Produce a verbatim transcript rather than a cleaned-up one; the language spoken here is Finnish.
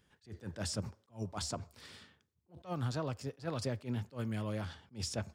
sitten tässä kaupassa. Mutta onhan sellaisiakin toimialoja, missä